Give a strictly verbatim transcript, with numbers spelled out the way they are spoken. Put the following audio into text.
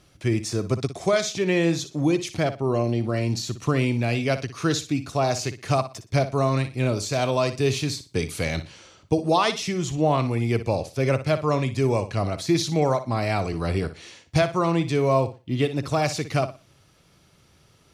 pizza. But the question is, which pepperoni reigns supreme? Now, you got the crispy classic cupped pepperoni, you know, the satellite dishes. Big fan. But why choose one when you get both? They got a pepperoni duo coming up. See, this is more up my alley right here. Pepperoni duo, you're getting the classic cup.